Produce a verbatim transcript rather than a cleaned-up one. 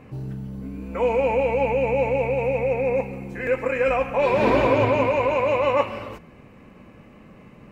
Non, tu es pris à la porte.